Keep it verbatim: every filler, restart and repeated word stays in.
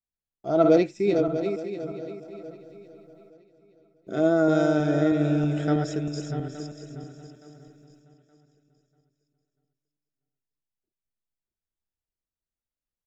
انا بقالي كتير انا بقالي كتير آه يعني خمس ست سنين.